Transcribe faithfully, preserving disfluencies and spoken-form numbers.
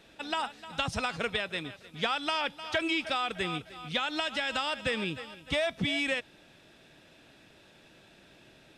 अल्लाह दस लाख रुपया देवी, या अल्लाह चंगी कार देवी, या अल्लाह जायदाद देवी। के पीर